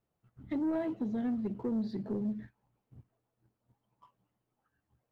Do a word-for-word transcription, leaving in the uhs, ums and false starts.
Anwa ay teẓram deg umezgun?